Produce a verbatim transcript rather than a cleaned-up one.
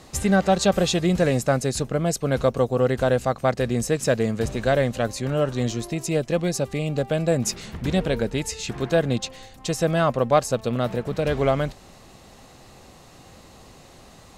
Stina Tarcea, președintele Instanței Supreme, spune că procurorii care fac parte din secția de investigare a infracțiunilor din justiție trebuie să fie independenți, bine pregătiți și puternici. C S M a aprobat săptămâna trecută regulament